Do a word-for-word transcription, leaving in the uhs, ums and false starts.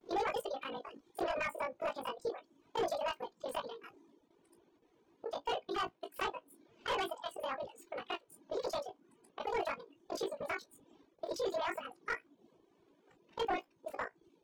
You may want this to be your primary button, so now the mouse is on the left-hand side of the keyboard. Then we change your left click to your secondary button. Okay, third, we have the side buttons. I have mine set to exit out windows for my preference, but you can change it by clicking on the drop-in and choosing from these options. If you choose, you may also have it on. And fourth is the volume.